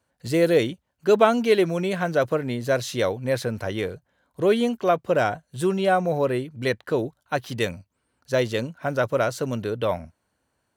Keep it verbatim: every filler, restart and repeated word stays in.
जेरै गोबां गेलेमुनि हान्जाफोरनि जार्सिआव नेरसोन थायो, रयिं क्लाबफोरा जुनिया महरै ब्लेडखौ आखिदों, जायजों हान्जाफोरा सोमोन्दो दं।